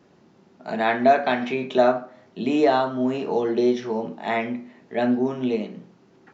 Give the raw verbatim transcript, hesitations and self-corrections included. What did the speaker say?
Ananda Country Club Lee Ah Mooi Old Age Home and Rangoon Lane